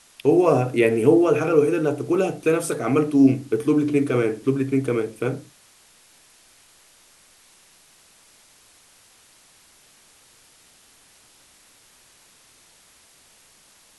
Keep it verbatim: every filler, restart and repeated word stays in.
هو يعني هو الحاجه الوحيده اللي هتاكلها هتلاقي نفسك عمال تقوم اطلب لي اتنين كمان، اطلب لي اتنين كمان، فاهم؟